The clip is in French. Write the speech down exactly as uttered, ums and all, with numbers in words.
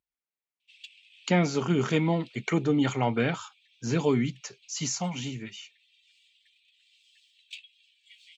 quinze rue Raymond et Clodomir Lambert, zéro huit, six cents Givet